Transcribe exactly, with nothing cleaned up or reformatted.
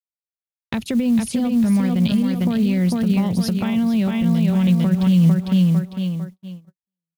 After being After sealed being for more than eighty-four years, the vault was finally opened in twenty fourteen.